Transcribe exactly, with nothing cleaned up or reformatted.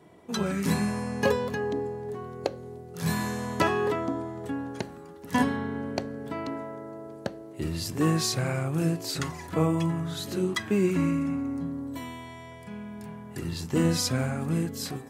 Is this how it's supposed to be? Is this how it's supposed to be?